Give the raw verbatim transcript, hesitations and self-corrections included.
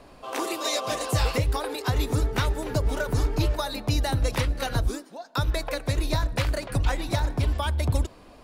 They call me Arivu, நான் உங்க உறவு. Equality தாங்க என் கனவு. அம்பேத்கர் பெரியார் என்றைக்கும் அழியார். என் பாட்டை கொடு